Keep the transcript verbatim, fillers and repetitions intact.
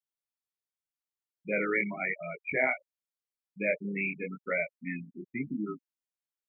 that are in my uh, chat that lean Democrat, and the people are